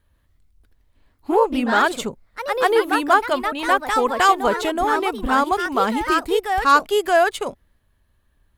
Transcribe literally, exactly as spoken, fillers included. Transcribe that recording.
હું બીમાર છું અને વીમા કંપનીના ખોટા વચનો અને ભ્રામક માહિતીથી થાકી ગયો છું.